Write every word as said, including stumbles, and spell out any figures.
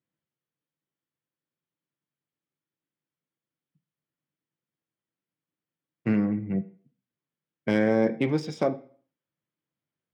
Uhum. Eh, e você sabe